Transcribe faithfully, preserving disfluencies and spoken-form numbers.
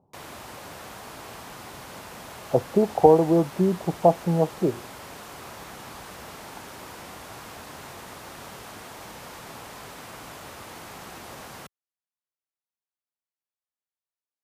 A steel cord will do to fasten your shoe.